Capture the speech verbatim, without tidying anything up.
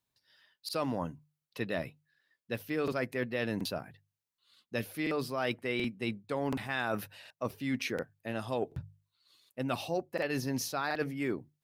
someone today that feels like they're dead inside, that feels like they they don't have a future and a hope. And the hope that is inside of you